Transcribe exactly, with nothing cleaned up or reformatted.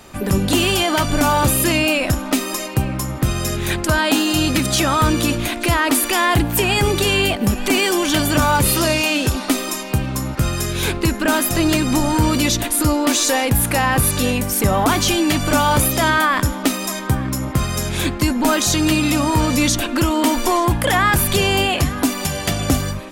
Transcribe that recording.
Другие вопросы. Твои девчонки как с картинки, но ты уже взрослый. Ты просто не будешь слушать сказки. Все очень непросто. Ты больше не любишь группу краски.